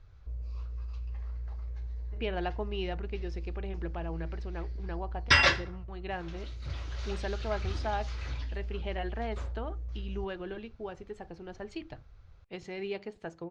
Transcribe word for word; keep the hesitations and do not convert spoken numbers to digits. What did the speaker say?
pierda la comida, porque yo sé que, por ejemplo, para una persona un aguacate puede ser muy grande. Usa lo que vas a usar, refrigera el resto y luego lo licúas y te sacas una salsita. Ese día que estás como